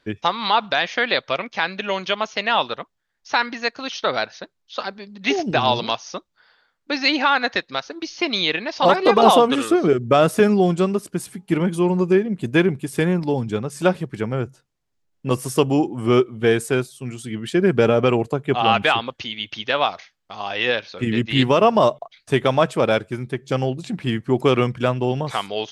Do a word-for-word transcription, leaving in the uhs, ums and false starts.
Tamam abi, ben şöyle yaparım. Kendi loncama seni alırım. Sen bize kılıç döversin. Sonra bir risk de Olur. almazsın. Bize ihanet etmezsin. Biz senin yerine sana Hatta level ben sana bir şey aldırırız. söyleyeyim mi? Ben senin loncanda spesifik girmek zorunda değilim ki. Derim ki senin loncana silah yapacağım, evet. Nasılsa bu V- VS sunucusu gibi bir şey değil. Beraber ortak yapılan bir Abi şey. ama PvP'de var. Hayır, öyle PvP değil. var ama tek amaç var. Herkesin tek canı olduğu için PvP o kadar ön planda olmaz. Tam o